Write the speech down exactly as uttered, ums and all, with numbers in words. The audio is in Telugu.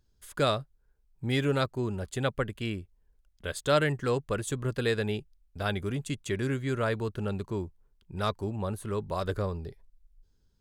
ఫ్గా మీరు నాకు నచ్చినప్పటికీ, రెస్టారెంట్లో పరిశుభ్రత లేదని, దాని గురించి చెడు రివ్యూ రాయబోతున్నందుకు నాకు మనసులో బాధగా ఉంది.